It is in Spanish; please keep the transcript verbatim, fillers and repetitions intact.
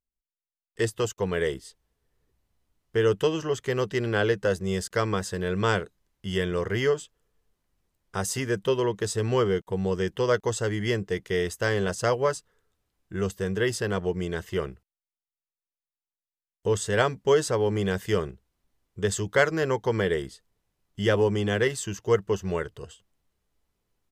Estos comeréis. Pero todos los que no tienen aletas ni escamas en el mar y en los ríos, así de todo lo que se mueve como de toda cosa viviente que está en las aguas, los tendréis en abominación. Os serán pues abominación, de su carne no comeréis, y abominaréis sus cuerpos muertos.